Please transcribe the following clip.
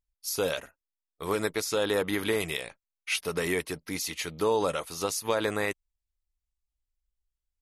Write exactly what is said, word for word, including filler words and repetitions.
«Сэр, вы написали объявление, что даете тысячу долларов за сваленное